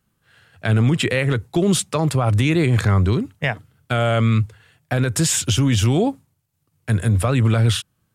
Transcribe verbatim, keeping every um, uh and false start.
En dan moet je eigenlijk constant waarderingen gaan doen. Ja. Um, en het is sowieso, en, en valuebeleggers